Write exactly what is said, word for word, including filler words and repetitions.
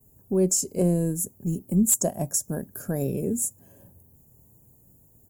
which is the Insta expert craze.